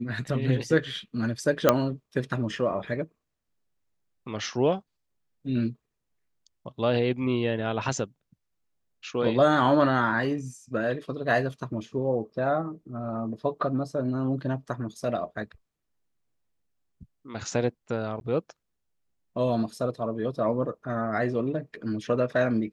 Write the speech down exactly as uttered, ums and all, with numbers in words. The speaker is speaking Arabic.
ما- طب ما نفسكش ما نفسكش عمرك تفتح مشروع او حاجه؟ مشروع؟ امم والله يا ابني يعني على حسب شوية. والله يا عمر، انا عايز بقالي فتره كده عايز افتح مشروع وبتاع. أه بفكر مثلا ان انا ممكن افتح مغسله او حاجه. مغسلة عربيات؟ اه، مغسله عربيات يا عمر. أه عايز اقول لك المشروع ده فعلا